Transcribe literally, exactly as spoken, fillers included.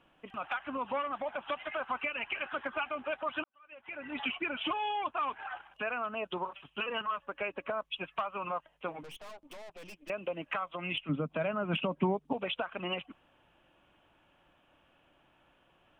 Атака на отбора на Ботев, топката е в Акере. Акере с наказателно, той почне да прави Акере, нищо спира, шут, аут! Терена не е добро състояние, но аз така и така ще спазвам това, което съм обещал. До Велик ден да не казвам нищо за терена, защото обещаха ми нещо.